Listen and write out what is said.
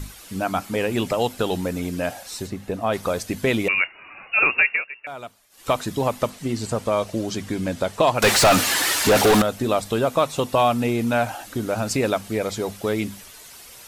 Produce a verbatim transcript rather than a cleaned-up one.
nämä meidän iltaottelumme, niin se sitten aikaisti peliä. Täällä kaksituhattaviisisataakuusikymmentäkahdeksan, ja kun tilastoja katsotaan, niin kyllähän siellä vierasjoukkueen